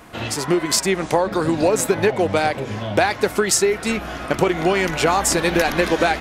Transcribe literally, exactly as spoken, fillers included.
This is moving Steven Parker, who was the nickelback, back to free safety and putting William Johnson into that nickelback